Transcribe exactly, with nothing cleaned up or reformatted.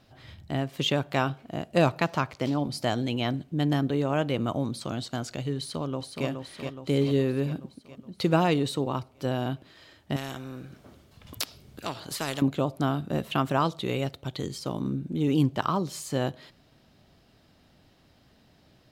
eh, försöka eh, öka takten i omställningen, men ändå göra det med omsorg om svenska hushåll. Och eh, det är ju tyvärr ju så att eh, eh, ja, Sverigedemokraterna eh, framförallt ju är ett parti som ju inte alls... Eh,